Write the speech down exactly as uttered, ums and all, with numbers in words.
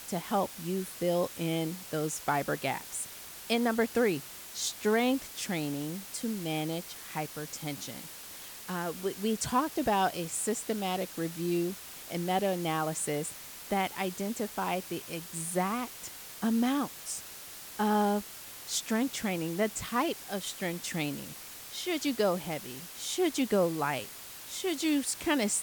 to help you fill in those fiber gaps. And number three, strength training to manage hypertension. Uh, we, we talked about a systematic review and meta-analysis that identified the exact amounts of strength training, the type of strength training. Should you go heavy? Should you go light? Should you kind of